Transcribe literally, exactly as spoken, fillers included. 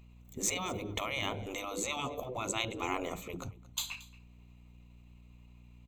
Ziwa Victoria ndilo ziwa kubwa zaidi barani Afrika.